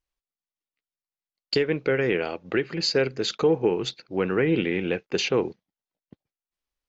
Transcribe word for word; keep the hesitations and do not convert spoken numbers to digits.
Kevin Pereira briefly served as co-host when Reilly left the show.